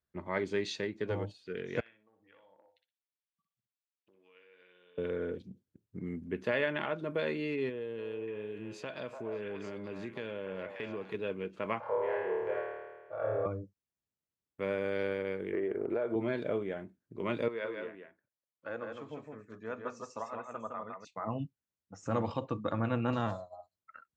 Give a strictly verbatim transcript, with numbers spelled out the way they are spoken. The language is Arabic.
ما هو حاجة زي الشاي كده آه. بس يعني آآ بتاع يعني قعدنا بقى إيه، نسقّف والمزيكا حلوة كده ب تبعهم يعني أيوه، أيوه. ف لأ جُمال أوي يعني، جُمال أوي، أوي، أوي يعني. أنا باشوفهم في الفيديوهات بس الصراحة لسه ما اتعاملتش معاهم، بس أنا إمم. باخطّط بأمانة إن أنا